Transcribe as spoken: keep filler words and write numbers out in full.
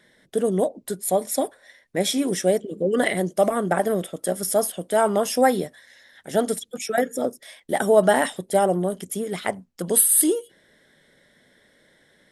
حط له نقطه صلصه، ماشي، وشويه مكرونه. يعني طبعا بعد ما بتحطيها في الصلصه تحطيها على النار شويه عشان تطلب شويه صلصه. لا، هو بقى حطيها على النار كتير لحد، بصي،